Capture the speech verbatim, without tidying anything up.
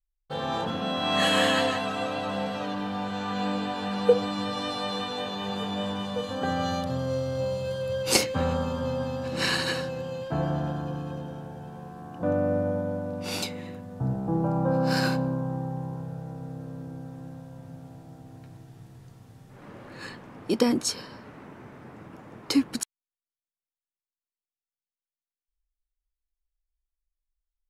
一旦姐，对不起。